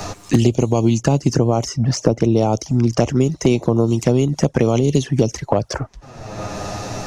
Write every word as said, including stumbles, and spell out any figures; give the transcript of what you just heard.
le probabilità di trovarsi due stati alleati militarmente e economicamente a prevalere sugli altri quattro.